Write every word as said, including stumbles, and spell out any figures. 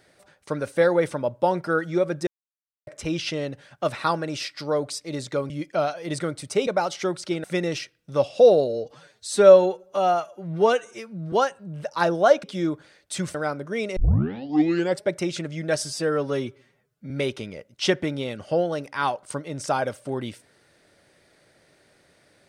from the fairway, from a bunker, you have a expectation of how many strokes it is going uh, it is going to take, about strokes gained, finish the hole. So uh, what what I like you to around the green is an expectation of you necessarily making it, chipping in, holing out from inside of forty.